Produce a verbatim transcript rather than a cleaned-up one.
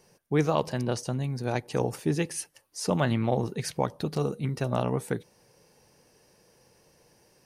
Without understanding the actual physics, some animals exploit total internal reflection.